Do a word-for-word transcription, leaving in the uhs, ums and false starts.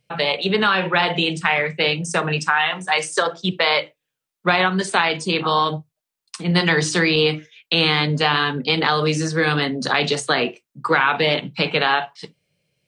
it. Even though I've read the entire thing so many times, I still keep it right on the side table in the nursery and um, in Eloise's room. And I just like grab it and pick it up